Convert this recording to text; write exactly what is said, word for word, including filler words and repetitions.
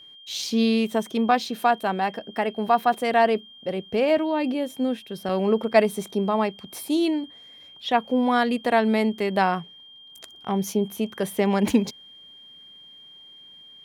Și s-a schimbat și fața mea, ca- care cumva fața era re- reperul, I guess, nu știu, sau un lucru care se schimba mai puțin. Și acum, literalmente, da, am simțit că semăn din